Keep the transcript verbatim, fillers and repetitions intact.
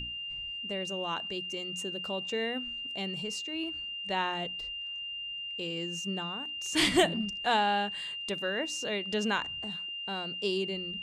there's a lot baked into the culture and the history that is not mm-hmm. uh, diverse or does not um, aid in